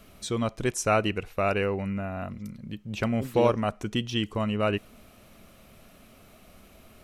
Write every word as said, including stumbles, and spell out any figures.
sono attrezzati per fare un, diciamo, un format T G con i vari